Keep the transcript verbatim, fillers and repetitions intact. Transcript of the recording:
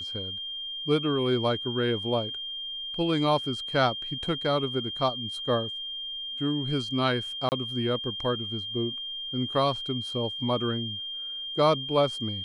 his head, literally like a ray of light. Pulling off his cap, he took out of it a cotton scarf, drew his knife out of the upper part of his boot, and crossed himself, muttering, "God bless me."